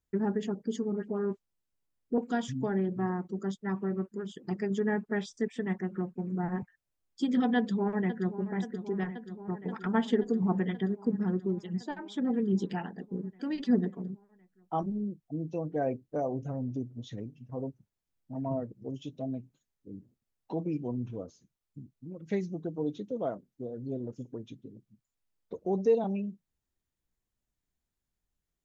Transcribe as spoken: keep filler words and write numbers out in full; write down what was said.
এভাবে সবকিছু মনে করো প্রকাশ করে বা প্রকাশ না করে বা প্রস- এক একজনের পারসেপশন এক এক রকম বা চিন্তা ভাবনার ধরন একরকম, পার্সপেক্টিভ এক এক রকম। আমার সেরকম হবে না, এটা আমি খুব ভালো করে জানি। So, আমি সেভাবে নিজেকে আলাদা করবো। তুমি কিভাবে করো? আমি আমি তোমাকে আরেকটা উদাহরণ দিয়ে বুঝাই। ধরো আমার পরিচিত অনেক এই কবি বন্ধু আছে, ফেসবুকে পরিচিত বা রিয়েল লাইফে পরিচিত। তো ওদের আমি